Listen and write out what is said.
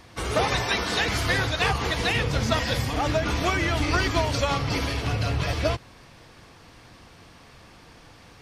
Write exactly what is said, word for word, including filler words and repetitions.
Probably think Shakespeare's an African dance or something. I think William Regal's up.